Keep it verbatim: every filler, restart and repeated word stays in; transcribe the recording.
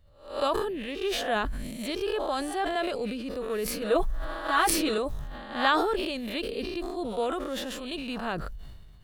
তখন ব্রিটিশরা যেটিকে পঞ্জাব নামে অভিহিত করেছিল তা ছিল লাহোর কেন্দ্রিক একটি খুব বড় প্রশাসনিক বিভাগ।